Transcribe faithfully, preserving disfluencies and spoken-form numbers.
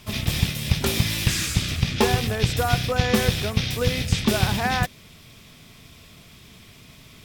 Then their star player completes the hat.